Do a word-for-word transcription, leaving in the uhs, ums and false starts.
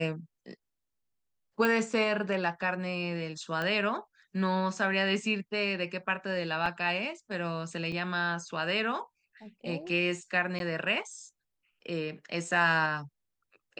puede ser de la carne del suadero. No sabría decirte de qué parte de la vaca es, pero se le llama suadero, Ok. eh, que es carne de res. Eh, esa